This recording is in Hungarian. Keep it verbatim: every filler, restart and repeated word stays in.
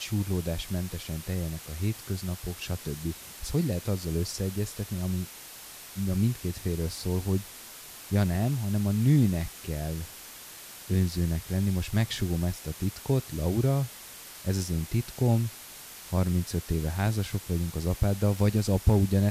súrlódásmentesen teljenek a hétköznapok, stb. Ez hogy lehet azzal összeegyeztetni, ami a mindkét félről szól, hogy ja nem, hanem a nőnek kell önzőnek lenni. Most megsugom ezt a titkot, Laura, ez az én titkom, harmincöt éve házasok vagyunk az apáddal, vagy az apa ugyanezt